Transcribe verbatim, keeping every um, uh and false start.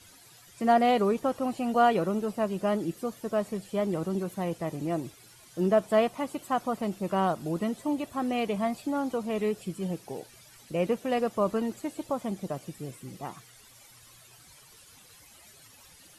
지난해 로이터 통신과 여론조사 기관 입소스가 실시한 여론조사에 따르면 응답자의 팔십사 퍼센트가 모든 총기 판매에 대한 신원조회를 지지했고 레드플래그법은 칠십 퍼센트가 지지했습니다.